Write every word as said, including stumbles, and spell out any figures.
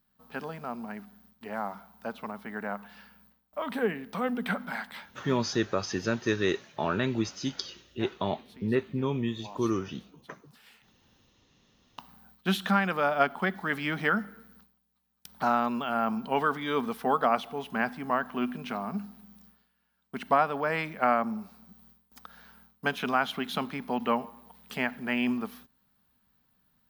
pedaling on my, yeah, that's when I figured out, okay, time to cut back. Influencé par ses intérêts en linguistique et en ethnomusicologie. Just kind of a, a quick review here. Um, um, overview of the four Gospels, Matthew, Mark, Luke, and John, which, by the way, um, mentioned last week, some people don't can't name the